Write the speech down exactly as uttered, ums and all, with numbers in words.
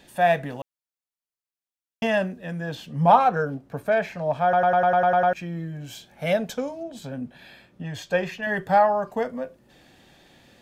fabulous. And in this modern professional high use hand tools and use stationary power equipment,